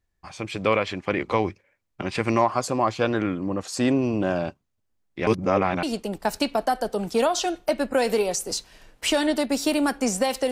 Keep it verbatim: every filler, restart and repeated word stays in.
ما حسمش الدوري عشان فريق قوي. انا شايف ان هو حسمه عشان المنافسين για την καυτή πατάτα των κυρώσεων επί προεδρίας της. Ποιο είναι το επιχείρημα της δεύτερης